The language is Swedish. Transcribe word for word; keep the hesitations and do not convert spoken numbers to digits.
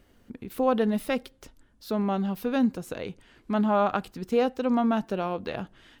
få den effekt som man har förväntat sig. Man har aktiviteter och man mäter av det.